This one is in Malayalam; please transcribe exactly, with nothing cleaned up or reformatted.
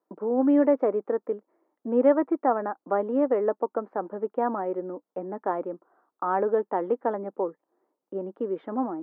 ഭൂമിയുടെ ചരിത്രത്തിൽ നിരവധി തവണ വലിയ വെള്ളപ്പൊക്കം സംഭവിക്കാമായിരുന്നു എന്ന കാര്യം ആളുകൾ തള്ളിക്കളഞ്ഞപ്പോൾ എനിക്ക് വിഷമമായി.